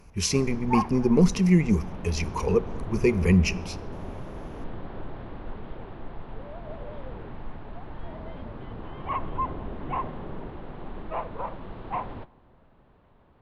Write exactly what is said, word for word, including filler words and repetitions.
You seem to be making the most of your youth, as you call it, with a vengeance.